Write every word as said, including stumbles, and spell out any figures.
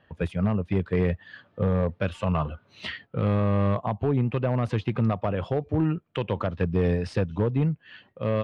profesională, fie că e uh, personală. Uh, apoi, întotdeauna să știi când apare hopul, tot o carte de Seth Godin. Uh,